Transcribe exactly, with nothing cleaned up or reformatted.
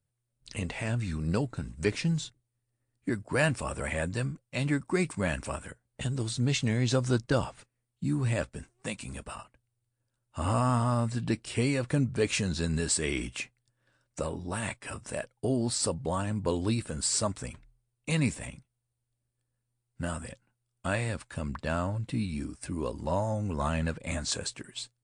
And have you no convictions? Your grandfather had them, and your great-grandfather, and those missionaries of the Duff you have been thinking about. Ah, the decay of convictions in this age! The lack of that old sublime belief in something, anything. Now then, I have come down to you through a long line of ancestors.